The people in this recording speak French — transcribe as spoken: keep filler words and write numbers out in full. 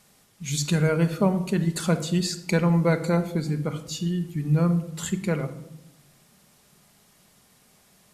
Jusqu'à la réforme Kallikratis, Kalambaka faisait partie du nome Trikala.